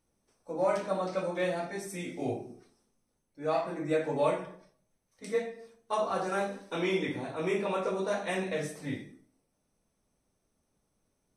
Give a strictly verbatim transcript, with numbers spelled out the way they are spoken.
Cobalt का मतलब हो गया यहाँ पे सी ओ, तो यहाँ पे लिख दिया कोबाल्ट, ठीक है। अब आ जाना अमीन लिखा है, अमीन का मतलब होता है एन एच थ्री,